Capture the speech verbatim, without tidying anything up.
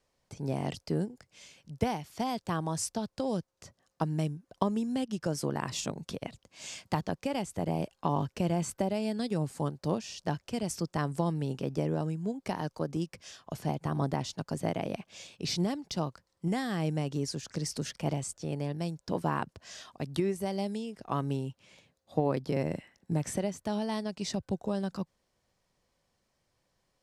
nyertünk, de feltámasztatott, ami megigazolásunkért. Tehát a keresztereje, a keresztereje nagyon fontos, de a kereszt után van még egy erő, ami munkálkodik a feltámadásnak az ereje. És nem csak ne állj meg Jézus Krisztus keresztjénél, menj tovább a győzelemig, ami, hogy megszerezte a halálnak és a pokolnak a